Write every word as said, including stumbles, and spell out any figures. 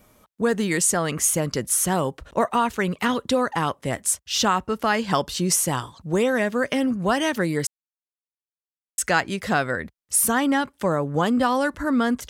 Whether you're selling scented soap or offering outdoor outfits, Shopify helps you sell. Wherever and whatever you're got you covered. Sign up for a one dollar per month